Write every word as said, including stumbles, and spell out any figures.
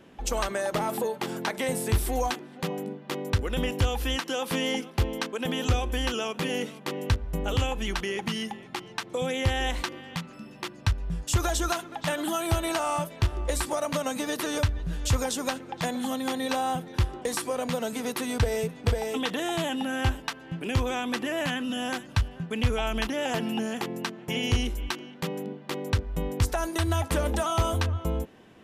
Show me bafo against the four. When me toughy, toughy. When me lobby, lobby. I love you, baby. Oh yeah. Sugar, sugar, and honey, honey, love. It's what I'm gonna give it to you. Sugar, sugar, and honey, honey, love. It's what I'm gonna give it to you, babe, babe. Me dana, when you are me dana, when you are me dana. Standing at your door.